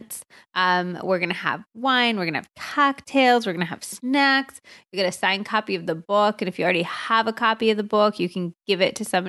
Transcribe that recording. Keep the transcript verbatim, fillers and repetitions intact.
Um, we're going to have wine. We're going to have cocktails. We're going to have snacks. You get a signed copy of the book. And if you already have a copy of the book, you can give it to somebody